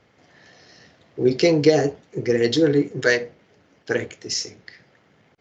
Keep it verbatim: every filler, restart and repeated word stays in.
we can get gradually by practicing.